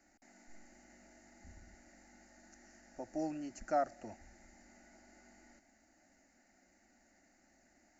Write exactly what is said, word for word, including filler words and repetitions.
пополнить карту